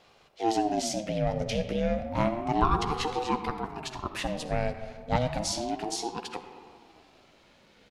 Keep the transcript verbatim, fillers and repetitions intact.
using the C P U and the G P U, and the large picture gives you a couple of extra options where now you can see, you can see extra